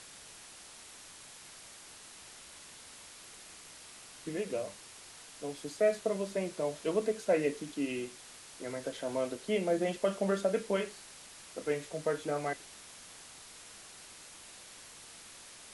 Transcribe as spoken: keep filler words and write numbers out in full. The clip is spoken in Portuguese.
Que legal. Então, sucesso pra você, então. Eu vou ter que sair aqui, que minha mãe tá chamando aqui, mas a gente pode conversar depois. Dá pra gente compartilhar mais.